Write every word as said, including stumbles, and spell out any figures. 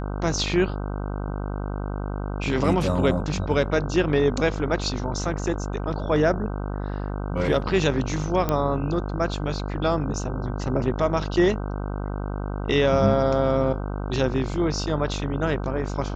pas sûr. Je, vraiment, je pourrais, je pourrais pas te dire, mais bref, le match s'est joué en cinq sept, c'était incroyable. Ouais. Puis après, j'avais dû voir un autre match masculin, mais ça ça m'avait pas marqué. Et euh, mmh. j'avais vu aussi un match féminin, et pareil, franchement,